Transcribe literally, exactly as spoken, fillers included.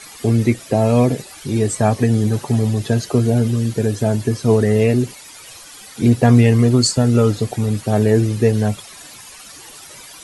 un dictador y estaba aprendiendo como muchas cosas muy interesantes sobre él. Y también me gustan los documentales de